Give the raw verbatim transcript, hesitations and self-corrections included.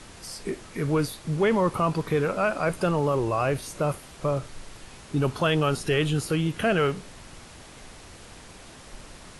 it, it was way more complicated. I, I've done a lot of live stuff, uh, you know, playing on stage, and so you kind of